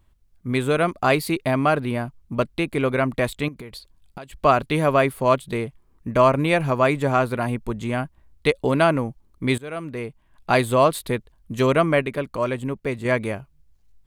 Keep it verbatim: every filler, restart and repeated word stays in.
ਮਿਜ਼ੋਰਮ ਆਈ C M R ਦੀਆਂ ਬੱਤੀ kilogram testing kits ਅੱਜ ਭਾਰਤੀ ਹਵਾਈ ਫ਼ੌਜ ਦੇ ਡੌਰਨੀਅਰ ਹਵਾਈ ਜਹਾਜ਼ ਰਾਹੀਂ ਪੁੱਜੀਆਂ ਤੇ ਉਨ੍ਹਾਂ ਨੂੰ ਮਿਜ਼ੋਰਮ ਦੇ ਆਈਜ਼ੌਲ ਸਥਿਤ ਜ਼ੋਰਮ ਮੈਡੀਕਲ ਕਾਲਜ ਨੂੰ ਭੇਜਿਆ ਗਿਆ।